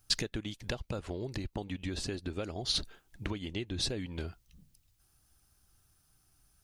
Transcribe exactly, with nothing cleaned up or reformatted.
Catholique d'Arpavon dépend du diocèse de Valence, doyenné de Sahune.